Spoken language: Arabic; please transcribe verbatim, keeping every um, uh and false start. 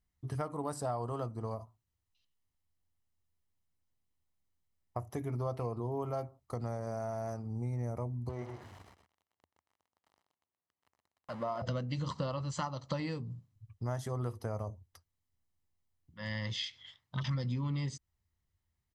كنت فاكره بس هقوله لك دلوقتي. هفتكر دلوقتي اقوله لك. كان مين يا ربي؟ طب طب اديك اختيارات اساعدك طيب. ماشي، قول لي اختيارات. ماشي. احمد يونس،